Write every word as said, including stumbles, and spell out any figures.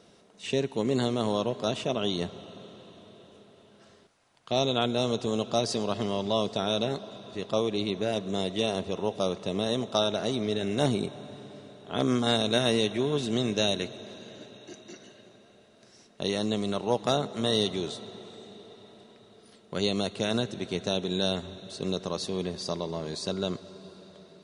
شرك، ومنها ما هو رقى شرعية. قال العلامة ابن قاسم رحمه الله تعالى في قوله باب ما جاء في الرقى والتمائم، قال أي من النهي عما لا يجوز من ذلك، أي أن من الرقى ما يجوز، وهي ما كانت بكتاب الله وسنة رسوله صلى الله عليه وسلم